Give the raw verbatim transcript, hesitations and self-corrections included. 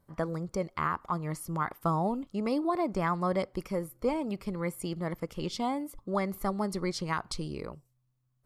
the LinkedIn app on your smartphone, you may want to download it because then you can receive notifications when someone's reaching out to you.